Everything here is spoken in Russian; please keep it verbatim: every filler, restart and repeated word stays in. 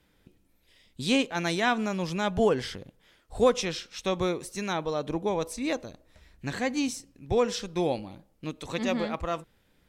Ей она явно нужна больше. Хочешь, чтобы стена была другого цвета, находись больше дома. Ну, то хотя угу. бы оправдать.